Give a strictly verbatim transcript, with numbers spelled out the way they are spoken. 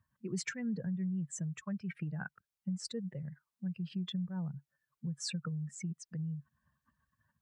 It was trimmed underneath some twenty feet up and stood there like a huge umbrella with circling seats beneath.